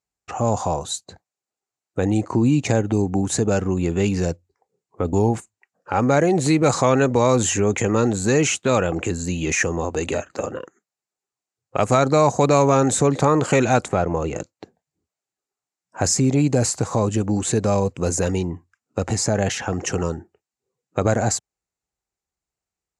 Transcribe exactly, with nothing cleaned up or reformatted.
ها خواست و نیکویی کرد و بوسه بر روی وی زد و گفت هم بر این زی به خانه باز شو که من زشت دارم که زی شما بگردانم و فردا خداوند سلطان خلعت فرماید. حصیری دست خواجه بوسه داد و زمین و پسرش همچنان و بر اسب